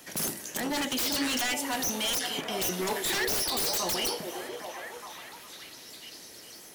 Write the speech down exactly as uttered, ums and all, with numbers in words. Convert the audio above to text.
I'm going to be showing you guys how to make a rope purse or sewing.